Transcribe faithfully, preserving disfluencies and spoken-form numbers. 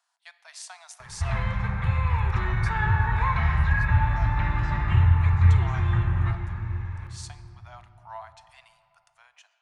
Yet they sing as they say.